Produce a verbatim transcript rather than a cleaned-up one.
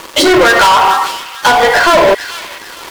to work off of the code